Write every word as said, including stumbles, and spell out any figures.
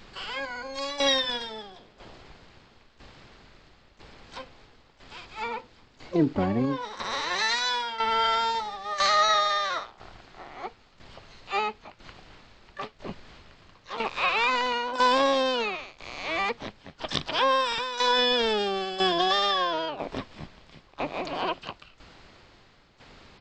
Hey, buddy.